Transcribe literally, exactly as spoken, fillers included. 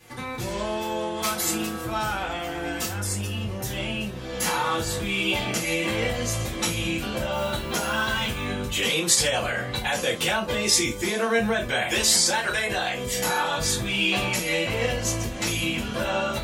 Oh, I've seen fire and I've seen rain. How sweet it is to be loved by you. James Taylor at the Count Basie Theater in Red Bank this Saturday night. How sweet it is to be loved.